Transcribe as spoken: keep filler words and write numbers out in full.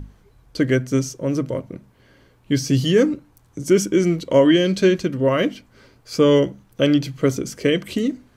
to get this on the bottom. You see here, this isn't orientated right, so I need to press the escape key